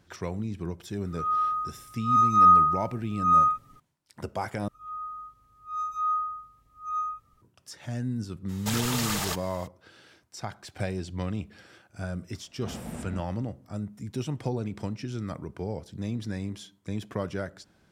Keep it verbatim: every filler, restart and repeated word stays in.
cronies were up to, and the, the thieving and the robbery and the the backhand. Tens of millions of our taxpayers' money. Um, it's just phenomenal. And he doesn't pull any punches in that report. He names names, names projects.